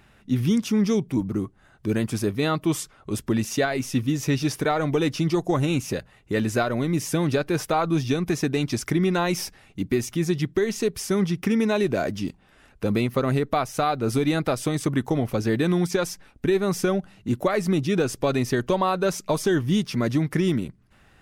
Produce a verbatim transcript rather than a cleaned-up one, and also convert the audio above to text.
e vinte e um de outubro. Durante os eventos, os policiais civis registraram boletim de ocorrência, realizaram emissão de atestados de antecedentes criminais e pesquisa de percepção de criminalidade. Também foram repassadas orientações sobre como fazer denúncias, prevenção e quais medidas podem ser tomadas ao ser vítima de um crime.